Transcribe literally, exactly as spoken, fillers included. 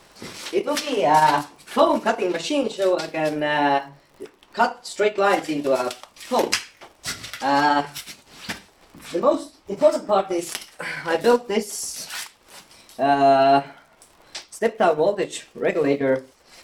It will be a foam cutting machine, so I can uh, cut straight lines into a foam. Uh, the most important part is I built this uh, step-down voltage regulator